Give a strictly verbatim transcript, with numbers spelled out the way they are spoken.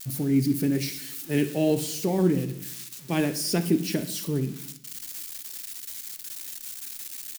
for an easy finish. And it all started by that second Chet screen.